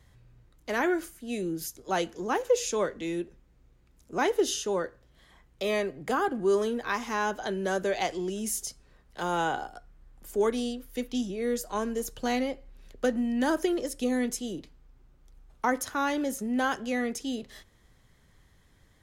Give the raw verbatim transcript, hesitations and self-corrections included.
And I refused. Like, life is short, dude. Life is short. And God willing, I have another at least uh, forty, fifty years on this planet. But nothing is guaranteed. Our time is not guaranteed.